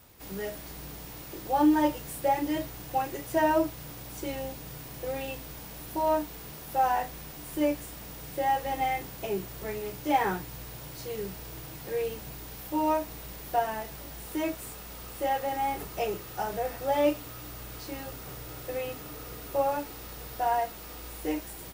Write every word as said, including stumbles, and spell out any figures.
lift. One leg extended, point the toe, two, three, four, five, six, seven, and eight. Bring it down, two, three, four, five, six, seven, and eight. Other leg, two, three, four, five, six,